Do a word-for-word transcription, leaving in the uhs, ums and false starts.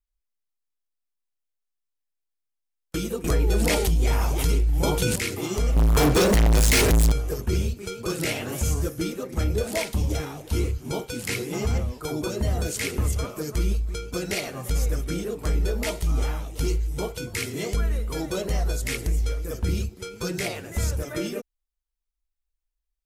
The bring the monkey out, monkey with it. I'm the switch, the beat, bananas. The beat will bring the monkey out, get monkey with it. Go bananas with it. The beat, bananas. The beat will bring the monkey out, get monkey with it. Go bananas with it. The beat, bananas. The beat.